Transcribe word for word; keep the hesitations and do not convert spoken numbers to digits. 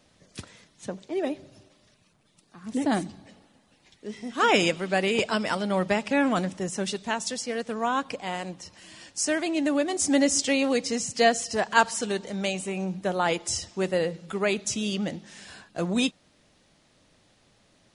So anyway. Awesome. Hi, everybody. I'm Eleanor Becker, one of the associate pastors here at The Rock, and serving in the women's ministry, which is just an absolute amazing delight with a great team and a week.